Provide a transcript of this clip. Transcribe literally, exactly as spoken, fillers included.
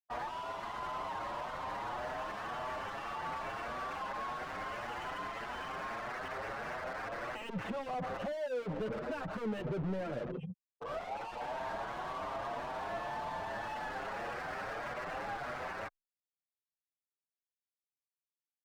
And to uphold the sacrament of marriage.